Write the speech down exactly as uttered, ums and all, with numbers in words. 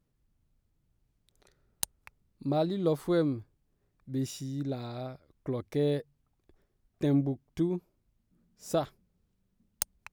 Mali lo fwem ɓe shi la kloke Timbuktu sa.